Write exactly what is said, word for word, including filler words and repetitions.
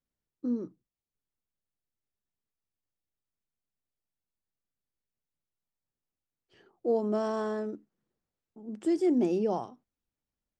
嗯我们嗯最近没有，